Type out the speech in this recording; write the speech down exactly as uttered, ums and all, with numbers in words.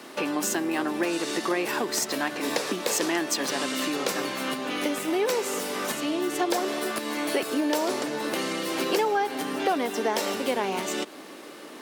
King will send me on a raid of the Grey Host, and I can beat some answers out of a few of them. Is Lyris seeing someone that you know of? You know what? Don't answer that. Forget I asked.